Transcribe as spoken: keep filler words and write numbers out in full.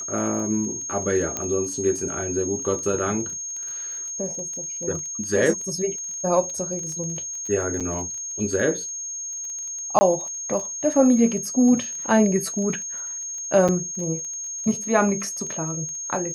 Ähm, aber ja, ansonsten geht es ihnen allen sehr gut, Gott sei Dank. Das ist doch Ja. schön. Und Das selbst? ist das Wichtigste, Hauptsache gesund. Ja, genau. Und selbst? Auch, doch. Der Familie geht's gut, allen geht's gut. Ähm, nee, nichts, wir haben nichts zu klagen. Alle